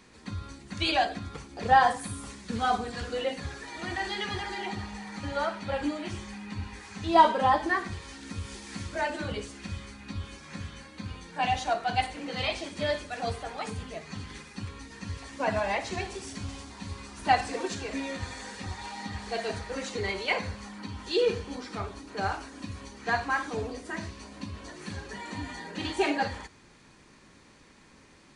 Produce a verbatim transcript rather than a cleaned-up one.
Вперед. Раз, два, выдохнули. Выдохнули, выдохнули. Вдох, прогнулись. И обратно. Прогнулись. Хорошо, пока спинка горячая, сделайте, пожалуйста, мостики. Поворачивайтесь. Ставьте ручки. Готовьте ручки наверх. И ушком. Так. Так, Марка, умница. Перед тем, как